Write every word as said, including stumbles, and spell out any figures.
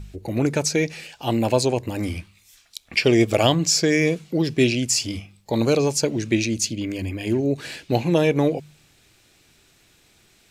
komunikaci a navazovat na ní. Čili v rámci už běžící konverzace, už běžící výměny mailů mohl najednou